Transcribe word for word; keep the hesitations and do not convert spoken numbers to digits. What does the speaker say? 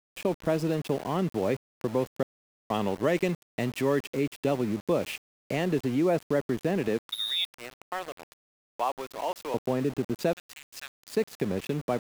special presidential envoy for both President Ronald Reagan and George H W Bush, and as a U S representative in Parliament. Bob was also appointed to the seventeen seventy-six Commission by